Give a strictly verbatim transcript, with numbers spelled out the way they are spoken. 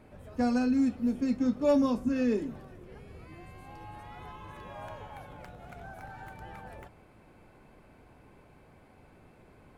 car la lutte ne fait que commencer.